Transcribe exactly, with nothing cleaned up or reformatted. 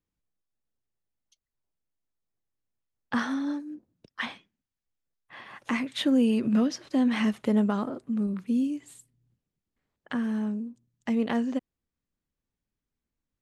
Um, I actually most of them have been about movies. Um, I mean, other than